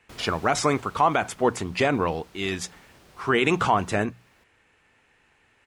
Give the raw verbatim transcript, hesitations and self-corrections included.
Wrestling for combat sports in general is creating content,